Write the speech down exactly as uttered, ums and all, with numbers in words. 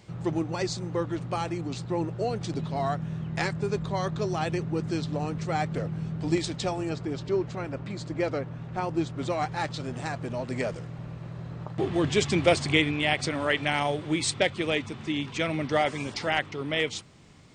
from when Weissenberger's body was thrown onto the car after the car collided with this lawn tractor. Police are telling us they're still trying to piece together how this bizarre accident happened altogether. We're just investigating the accident right now. We speculate that the gentleman driving the tractor may have